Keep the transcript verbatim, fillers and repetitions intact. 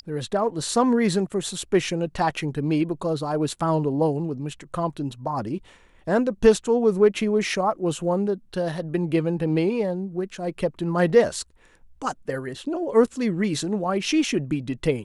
There is doubtless some reason for suspicion attaching to me because I was found alone with Mister Compton's body, and the pistol with which he was shot was one that uh, had been given to me and which I kept in my desk. But there is no earthly reason why she should be detained.